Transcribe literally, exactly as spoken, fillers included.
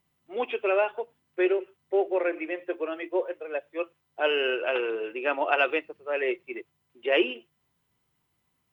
mucho trabajo, pero poco rendimiento económico en relación al, al digamos, a las ventas totales de Chile. Y ahí